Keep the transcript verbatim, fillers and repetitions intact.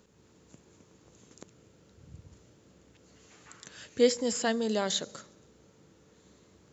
песня сами ляшек